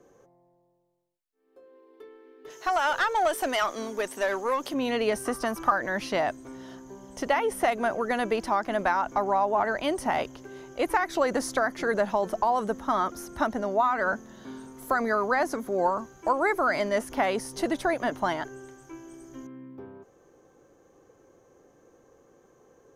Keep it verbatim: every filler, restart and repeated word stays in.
Hello, I'm Melissa Melton with the Rural Community Assistance Partnership. Today's segment we're going to be talking about a raw water intake. It's actually the structure that holds all of the pumps pumping the water from your reservoir, or river in this case, to the treatment plant.